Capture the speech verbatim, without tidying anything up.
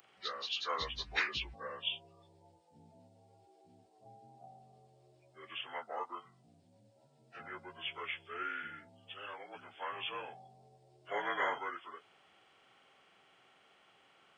Yeah, just try not to play it so fast. Yeah, just in my barber. In here with this fresh fade. Damn, I'm looking fine as hell. No, no, no, I'm ready for that.